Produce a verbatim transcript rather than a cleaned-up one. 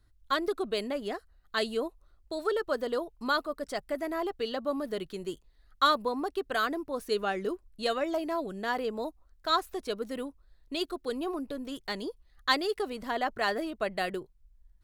అందుకు బెన్నయ్య, అయ్యో, పువ్వుల పొదలో మాకొక చక్కదనాల పిల్లబొమ్మ దొరికింది, ఆ బొమ్మకి ప్రాణం పోసేవాళ్ళు ఎవళ్ళైనా ఉన్నారేమో కాస్త చెబుదురు, నీకు పుణ్యముంటుంది అని అనేక విధాల ప్రాధేయపడ్డాడు.